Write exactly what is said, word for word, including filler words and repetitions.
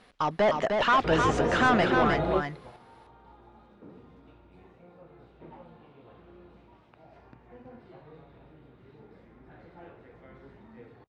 I'll bet I'll that bet Papa's, Papa's is a common, common one. one.